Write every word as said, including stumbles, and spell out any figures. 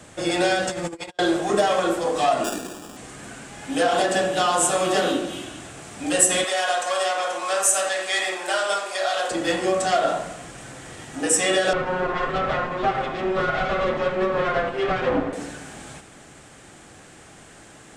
بينات من الهدى والفرقان لعنة الله عز وجل مسيدي على طريقة من سجكين نامك على تدنيو تارا مسيدي على طريقة الله بما أمر جنوب ولكيما